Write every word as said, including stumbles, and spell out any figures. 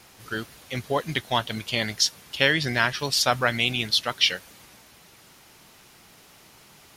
group, important to quantum mechanics, carries a natural sub-Riemannian structure.